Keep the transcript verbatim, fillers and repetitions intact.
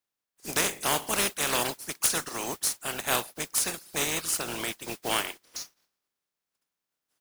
They operate along fixed routes and have fixed fares and meeting points.